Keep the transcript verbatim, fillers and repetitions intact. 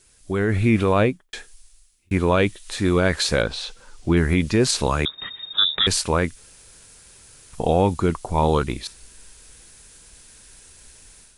Where he liked, he liked to access. Where he disliked, disliked. All good qualities.